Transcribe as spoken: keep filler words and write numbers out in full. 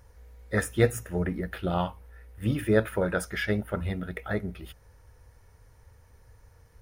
Erst jetzt wurde ihr klar, wie wertvoll das Geschenk von Henrik eigentlich war.